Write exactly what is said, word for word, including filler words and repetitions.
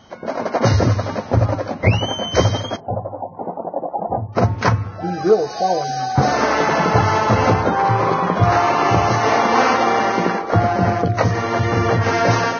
He will follow you.